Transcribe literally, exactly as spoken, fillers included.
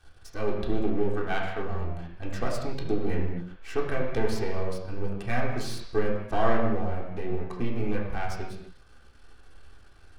sailed through the river Acheron, and trusting to the wind, shook out their sails, and with canvas spread far and wide, they were cleaving their passage